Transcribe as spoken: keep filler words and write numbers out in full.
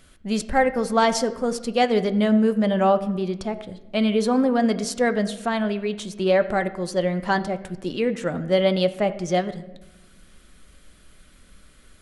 These particles lie so close together that no movement at all can be detected, and it is only when the disturbance finally reaches the air particles that are in contact with the eardrum that any effect is evident.